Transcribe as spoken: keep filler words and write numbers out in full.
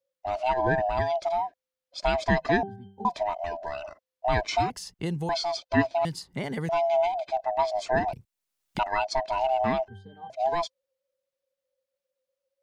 If you're learning anything today, Snapstack could be the ultimate no-brainer. We have checks, invoices, documents, and everything you need to keep your business running. Get rates up to eighty-nine percent off U S